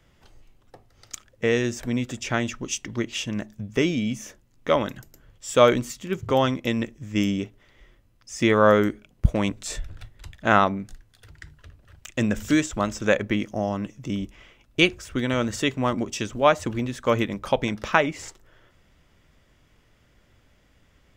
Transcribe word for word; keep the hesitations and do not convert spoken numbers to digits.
is we need to change which direction these go in. So instead of going in the zero point um, in the first one, so that would be on the X, we're going to go on the second one, which is Y. So we can just go ahead and copy and paste